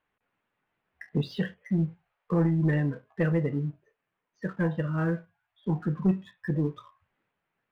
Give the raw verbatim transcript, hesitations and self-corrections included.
Le circuit en lui-même permet d'aller vite, certains virages sont plus bruts que d'autres.